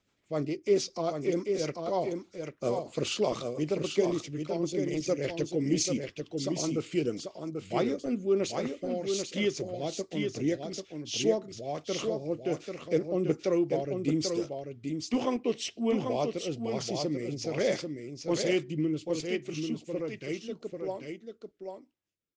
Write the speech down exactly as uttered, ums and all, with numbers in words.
van die S A M R K uh, verslag, Wederbekenningsamerikaanse Mensenregte Kommissie se aanbevelings. Baie inwoners ervaar steeds waterontbrekings, swak watergehalte en onbetroubare dienste. Toegang tot skoon water is basiese mensenreg. Ons het die munisipaliteit versoek vir 'n duidelike plan